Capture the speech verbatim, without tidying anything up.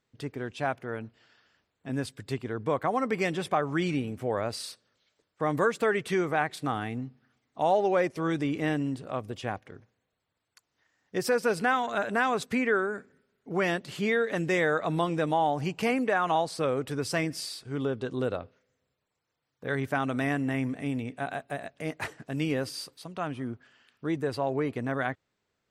particular chapter in, in this particular book. I want to begin just by reading for us from verse thirty-two of Acts nine all the way through the end of the chapter. It says, as now, uh, now as Peter went here and there among them all, he came down also to the saints who lived at Lydda. There he found a man named Aeneas. Sometimes you read this all week and never actually